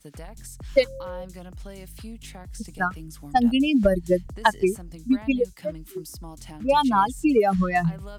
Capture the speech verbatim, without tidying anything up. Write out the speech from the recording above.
the decks. I'm going to play a few tracks to get things warmed up. This is something brand new coming from Small Town D Js. I love